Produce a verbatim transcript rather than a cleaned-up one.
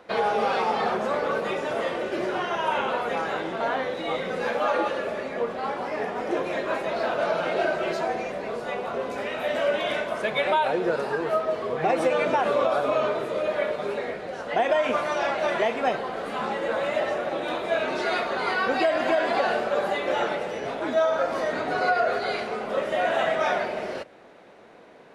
second बार भाई, second बार भाई भाई जैकी भाई रुकिए रुकिए रुकिए